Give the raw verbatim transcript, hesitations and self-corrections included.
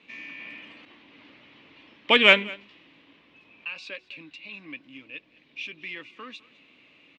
Pode ven. Asset containment unit should be your first